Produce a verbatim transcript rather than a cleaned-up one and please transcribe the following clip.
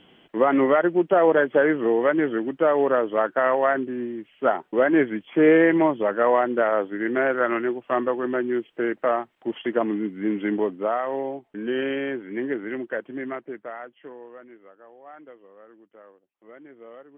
Vanhu vari kutaura chaizvo, vane zvekutaura zvakawandisa. Vane zvichemo zvakawanda zviri maererano nekufamba kwemanyusipepa kusvika munzvimbo dzavo nezvinenge zviri mukati memapepa acho. Vane zvakawanda zvavari kutaura. Vane zvavari